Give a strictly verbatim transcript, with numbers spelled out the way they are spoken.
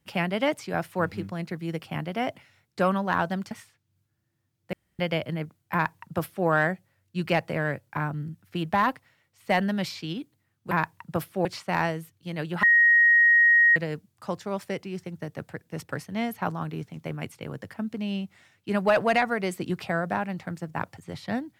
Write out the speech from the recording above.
candidates. You have four mm-hmm. people interview the candidate. Don't allow them to the candidate in a, uh, before you get their um, feedback. Send them a sheet uh, before which says, you know, you have a cultural fit. Do you think that the per- this person is? How long do you think they might stay with the company? You know, what, whatever it is that you care about in terms of that position.